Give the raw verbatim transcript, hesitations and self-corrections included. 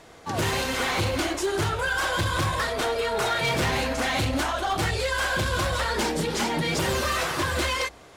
Bang, bang into the room. I know you want it. Bang, bang all over you. I'll let you have it.